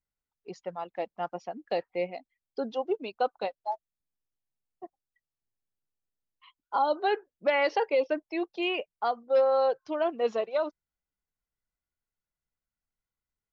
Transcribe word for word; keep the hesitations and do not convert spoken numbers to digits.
इस्तेमाल करना पसंद करते हैं। तो जो भी मेकअप करता है, अब मैं ऐसा कह सकती हूँ कि अब थोड़ा नजरिया